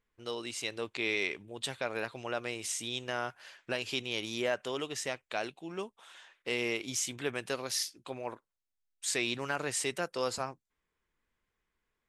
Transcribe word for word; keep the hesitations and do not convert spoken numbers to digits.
ando diciendo que muchas carreras como la medicina, la ingeniería, todo lo que sea cálculo, eh, y simplemente res- como seguir una receta, todas esas